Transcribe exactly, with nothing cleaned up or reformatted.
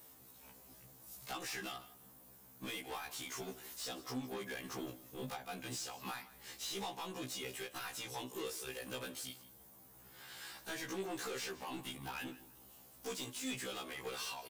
当时呢，美国啊提出向中国援助五百万吨小麦，希望帮助解决大饥荒饿死人的问题。但是中共特使王炳南不仅拒绝了美国的好